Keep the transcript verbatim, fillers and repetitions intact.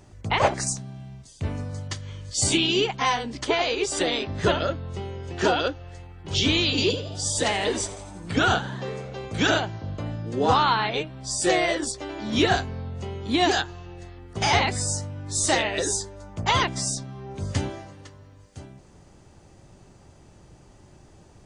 X. C and K say k, k. G says g, g. Y says y, y. X says X.